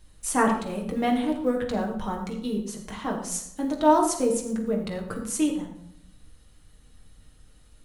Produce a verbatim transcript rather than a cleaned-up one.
Saturday the men had worked down upon the eaves of the house, and the dolls facing the window could see them.